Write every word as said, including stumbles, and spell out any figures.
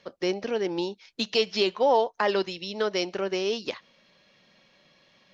dentro de mí y que llegó a lo divino dentro de ella.